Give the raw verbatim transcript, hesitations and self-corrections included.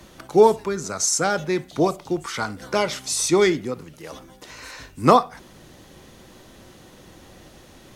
Копы, засады, подкуп, шантаж – все идет в дело. Но